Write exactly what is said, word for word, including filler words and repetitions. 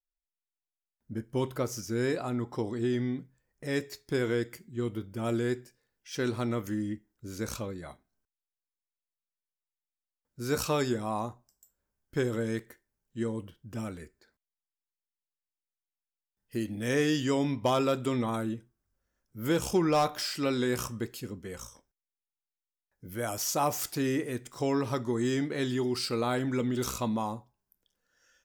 בפודקאסט זה אנו קוראים את פרק י"ד של הנביא זכריה. זכריה, פרק י"ד. הנה יום בא לאדוני, וחולק שללך בקרבך. ואספתי את כל הגויים אל ירושלים למלחמה,